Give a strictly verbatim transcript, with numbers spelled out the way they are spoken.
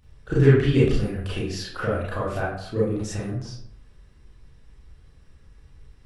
"Could there be a plainer case?" cried Carfax, rubbing his hands.